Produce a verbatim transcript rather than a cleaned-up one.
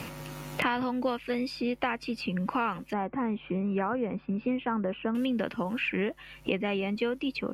他通过分析大气情况，在探寻遥远行星上的生命的同时，也在研究地球